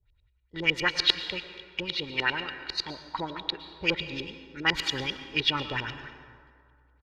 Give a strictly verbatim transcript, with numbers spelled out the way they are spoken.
Les aspects du génial sont conte, périer, masselin et gendarme.